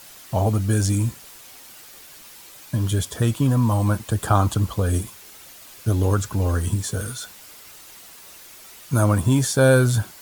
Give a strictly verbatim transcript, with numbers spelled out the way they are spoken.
all the busy, and just taking a moment to contemplate the Lord's glory, he says. Now, when he says